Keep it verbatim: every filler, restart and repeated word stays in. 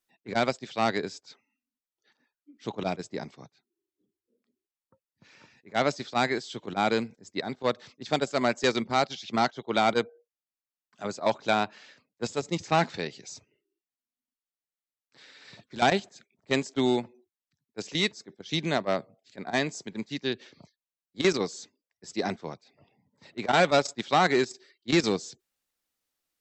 Egal, was die Frage ist, Schokolade ist die Antwort. Egal, was die Frage ist, Schokolade ist die Antwort. Ich fand das damals sehr sympathisch. Ich mag Schokolade, aber es ist auch klar, dass das nicht tragfähig ist. Vielleicht kennst du das Lied, es gibt verschiedene, aber ich kenne eins mit dem Titel Jesus ist die Antwort. Egal, was die Frage ist, Jesus